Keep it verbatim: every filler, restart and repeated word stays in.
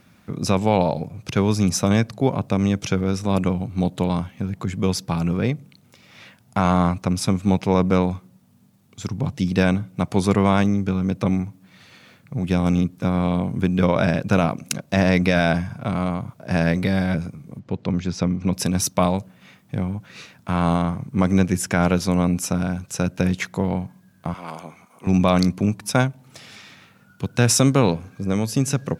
zavolal převozní sanitku a ta mě převezla do Motola, jelikož byl spádový. A tam jsem v Motole byl zhruba týden na pozorování, byly mi tam udělaný uh, video, e, teda E E G, uh, E E G, potom, že jsem v noci nespal, jo, a magnetická rezonance, C T čko a lumbální punkce. Poté jsem byl z nemocnice pro,